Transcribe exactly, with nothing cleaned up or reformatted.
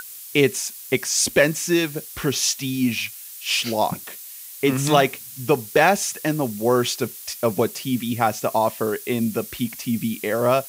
It's expensive prestige schlock. It's mm-hmm. like the best and the worst of of what T V has to offer in the peak T V era.